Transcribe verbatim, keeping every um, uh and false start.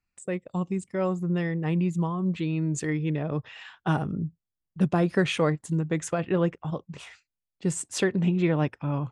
It's like all these girls in their nineties mom jeans or, you know, um, the biker shorts and the big sweat, like all just certain things you're like, oh,